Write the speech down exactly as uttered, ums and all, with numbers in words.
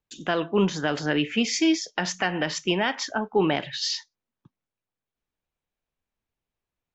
d'alguns dels edificis estan destinats al comerç.